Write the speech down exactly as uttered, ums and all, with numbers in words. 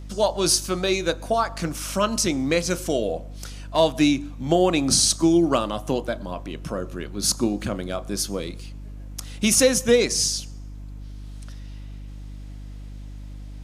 What was for me the quite confronting metaphor of the morning school run, I thought that might be appropriate with school coming up this week. He says this: